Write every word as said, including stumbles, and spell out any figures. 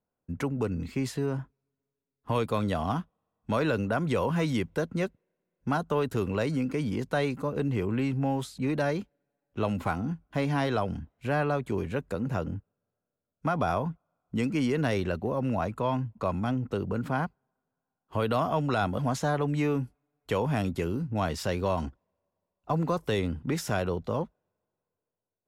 trung bình khi xưa. Hồi còn nhỏ, mỗi lần đám giỗ hay dịp Tết nhất, má tôi thường lấy những cái dĩa tây có in hiệu Limos dưới đáy, lòng phẳng hay hai lòng ra lau chùi rất cẩn thận. Má bảo những cái dĩa này là của ông ngoại con còn mang từ bên Pháp. Hồi đó ông làm ở Hỏa Xa Đông Dương, chỗ hàng chữ ngoài Sài Gòn. Ông có tiền, biết xài đồ tốt.